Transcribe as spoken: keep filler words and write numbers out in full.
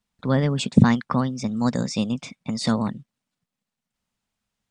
whether we should find coins and models in it, and so on.